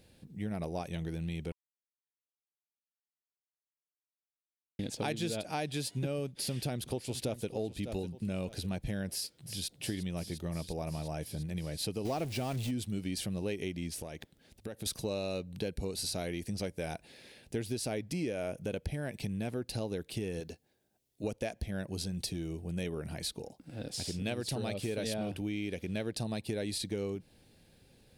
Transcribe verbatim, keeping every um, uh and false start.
you're not a lot younger than me, but So I just I just know sometimes cultural stuff that old people know because my parents just treated me like a grown-up a lot of my life. And anyway, so the, a lot of John Hughes movies from the late eighties, like The Breakfast Club, Dead Poet Society, things like that, there's this idea that a parent can never tell their kid what that parent was into when they were in high school. Yes, I could never tell rough. my kid I yeah. smoked weed. I could never tell my kid I used to go